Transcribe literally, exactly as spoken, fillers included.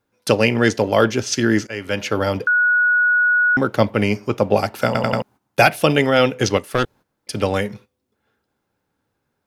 Delane raised the largest Series A venture round company with a black founder. That funding round is what first to Delane.